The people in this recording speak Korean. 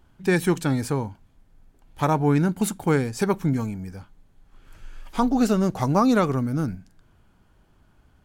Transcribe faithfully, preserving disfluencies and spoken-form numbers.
해수욕장에서 바라보이는 포스코의 새벽 풍경입니다. 한국에서는 관광이라 그러면은